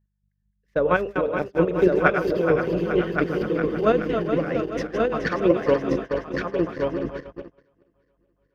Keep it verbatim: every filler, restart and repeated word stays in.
So I want when we think about photography, because words are right, are coming from coming from